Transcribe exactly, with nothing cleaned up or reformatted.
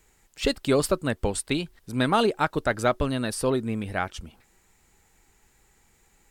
Všetky ostatné posty sme mali ako tak zaplnené solidnými hráčmi.